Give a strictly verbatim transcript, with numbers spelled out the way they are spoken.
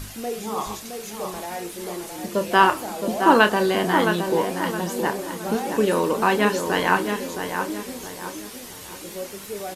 Tota, olla tälleen näin niinku tästä pikkujouluajasta ja